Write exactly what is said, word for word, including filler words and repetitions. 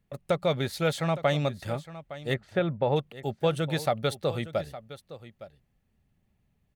ସତର୍କ ବିଶ୍ଳେଷଣ ପାଇଁ ମଧ୍ୟ ଏକ୍ସେଲ୍ ବହୁତ ଉପଯୋଗୀ ସାବ୍ୟସ୍ତ ହୋଇପାରେ ।